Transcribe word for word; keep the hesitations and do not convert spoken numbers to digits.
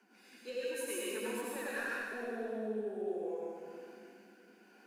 E aí vocês, eu vou superar o...